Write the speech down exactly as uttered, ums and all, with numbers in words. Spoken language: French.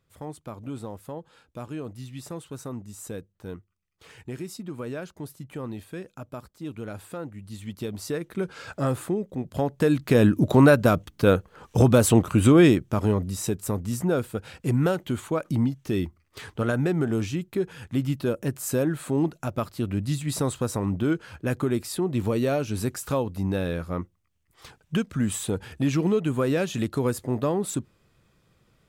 France par deux enfants, paru en dix-huit cent soixante-dix-sept. Les récits de voyage constituent en effet, à partir de la fin du dix-huitième siècle, un fonds qu'on prend tel quel ou qu'on adapte. Robinson Crusoé, paru en dix-sept cent dix-neuf, est maintes fois imité. Dans la même logique, l'éditeur Hetzel fonde, à partir de dix-huit cent soixante-deux, la collection des voyages extraordinaires. De plus, les journaux de voyage et les correspondances